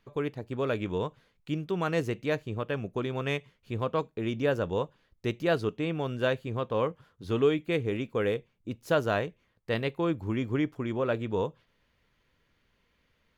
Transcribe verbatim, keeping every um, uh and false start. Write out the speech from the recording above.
কৰি থাকিব লাগিব কিন্তু মানে যেতিয়া সিহঁতে মুকলি মনে সিহঁতক এৰি দিয়া যাব তেতিয়া য'তেই মন যায় সিহঁতৰ যলৈকে হেৰি কৰে ইচ্ছা যায় তেনেকৈ ঘূৰি ঘূৰি ফুৰিব লাগিব